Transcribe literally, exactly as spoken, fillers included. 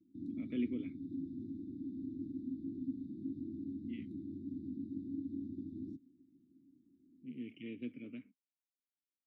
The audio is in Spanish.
la película. ¿Y de qué se trata?